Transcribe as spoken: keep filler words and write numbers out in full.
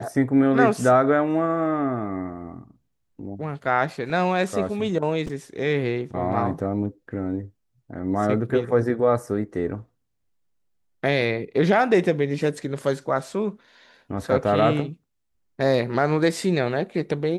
cinco mil Não, litros c- d'água é uma... uma uma caixa. Não, é cinco caixa. milhões. esse- Errei, foi Ah, mal. então é muito grande. É maior do Cinco que o Foz do milhões. Iguaçu inteiro. É, eu já andei também de jet ski no Foz do Iguaçu, Nas só cataratas? que. É, mas não desci não, né? Porque também